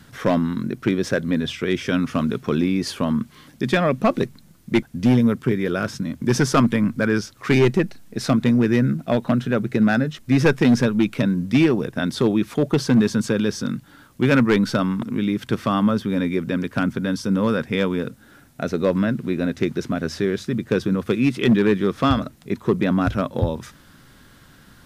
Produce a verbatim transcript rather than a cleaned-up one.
from the previous administration, from the police, from the general public dealing with praedia larceny. This is something that is created, it's something within our country that we can manage. These are things that we can deal with. And so we focused on this and said, listen, we're going to bring some relief to farmers. We're going to give them the confidence to know that here we are, as a government, we're going to take this matter seriously, because we know for each individual farmer, it could be a matter of